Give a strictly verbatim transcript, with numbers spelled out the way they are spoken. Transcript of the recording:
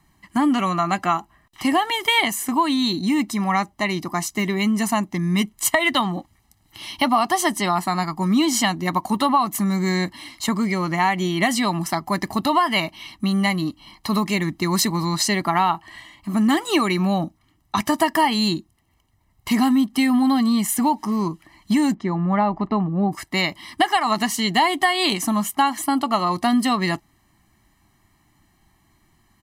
なんだろうな、なんか手紙ですごい勇気もらったりとかしてる演者さんってめっちゃいると思う。やっぱ私たちはさ、なんかこうミュージシャンってやっぱ言葉を紡ぐ職業であり、ラジオもさ、こうやって言葉でみんなに届けるっていうお仕事をしてるから、やっぱ何よりも温かい手紙っていうものにすごく勇気をもらうことも多くて、だから私大体そのスタッフさんとかがお誕生日だ